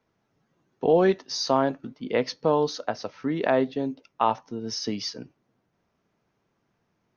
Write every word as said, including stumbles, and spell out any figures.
Boyd signed with the Expos as a free agent after the season.